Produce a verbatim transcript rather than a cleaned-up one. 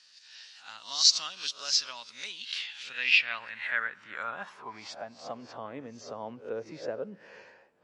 Uh, last time was blessed are the meek, for they shall inherit the earth, where we spent some time in Psalm thirty-seven.